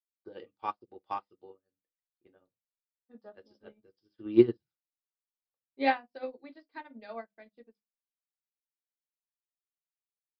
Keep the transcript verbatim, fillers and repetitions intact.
the impossible possible, and, you know, Oh, that's just that definitely. that's just who he is. Yeah, so we just kind of know our friendship is